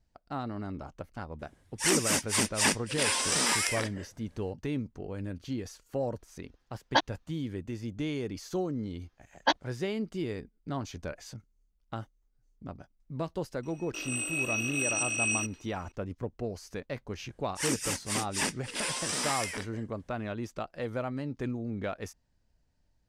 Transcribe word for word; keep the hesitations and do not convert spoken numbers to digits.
Ah, non è andata. Ah, vabbè. Oppure vai a presentare un progetto sul quale hai investito tempo, energie, sforzi, aspettative, desideri, sogni, eh, presenti e non ci interessa. Ah, vabbè. Batosta a gogo, cintura nera adamantiata di proposte. Eccoci qua, quelle personali. Salto su cinquanta anni, la lista è veramente lunga e